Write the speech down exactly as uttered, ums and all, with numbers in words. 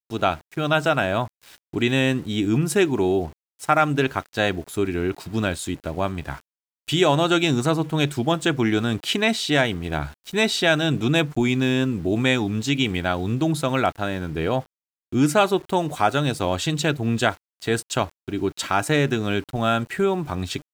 바쁘다 표현하잖아요. 우리는 이 음색으로 사람들 각자의 목소리를 구분할 수 있다고 합니다. 비언어적인 의사소통의 두 번째 분류는 키네시아입니다. 키네시아는 눈에 보이는 몸의 움직임이나 운동성을 나타내는데요. 의사소통 과정에서 신체 동작, 제스처, 그리고 자세 등을 통한 표현 방식